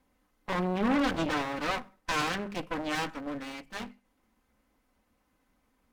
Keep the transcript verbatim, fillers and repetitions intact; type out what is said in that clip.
Ognuno di loro ha anche coniato monete